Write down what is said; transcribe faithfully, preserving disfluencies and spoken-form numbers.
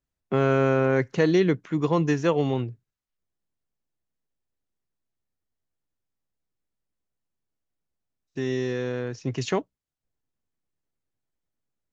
Euh, quel est le plus grand désert au monde? C'est euh, c'est une question?